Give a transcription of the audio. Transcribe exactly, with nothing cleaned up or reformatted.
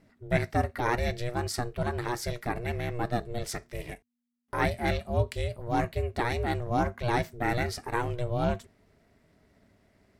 बेहतर कार्य जीवन संतुलन हासिल करने में मदद मिल सकती है। आई एल ओ की working time and work life balance around the world